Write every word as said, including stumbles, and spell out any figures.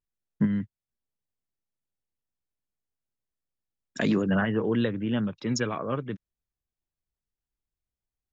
مم. ايوه، ده انا عايز اقول لك دي لما بتنزل على الارض